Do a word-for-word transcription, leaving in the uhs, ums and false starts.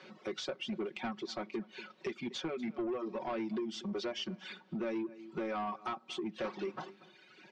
exceptionally good at counter-attacking. If you turn the ball over, that is lose some possession, they they are absolutely deadly.